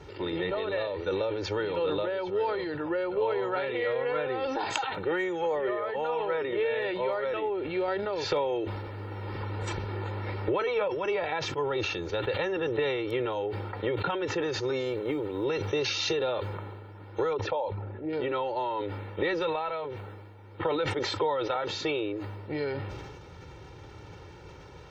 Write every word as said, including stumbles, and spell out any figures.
Definitely, you know love. The love is real. You know, the, the red warrior, the red warrior right here. Already, already. Green warrior, already, yeah, man. You already know. You already know. So, what are your what are your aspirations? At the end of the day, you know, you've come into this league, you've lit this shit up. Real talk. Yeah. You know, um, there's a lot of prolific scorers I've seen. Yeah.